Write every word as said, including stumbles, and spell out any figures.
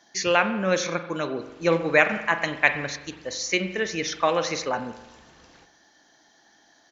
L'islam no és reconegut i el govern ha tancat mesquites, centres i escoles islàmiques.